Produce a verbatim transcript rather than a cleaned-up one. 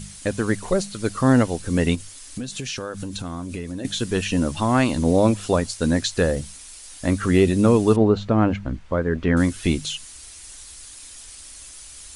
At the request of the Carnival Committee, Mister Sharp and Tom gave an exhibition of high and long flights the next day, and created no little astonishment by their daring feats.